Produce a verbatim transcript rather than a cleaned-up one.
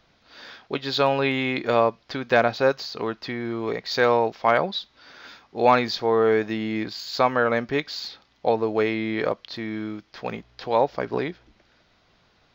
which is only uh, two datasets or two Excel files. One is for the Summer Olympics all the way up to twenty twelve, I believe.